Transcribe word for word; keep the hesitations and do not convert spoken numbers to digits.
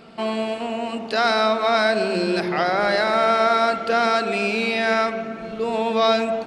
والحياة ليبلوكم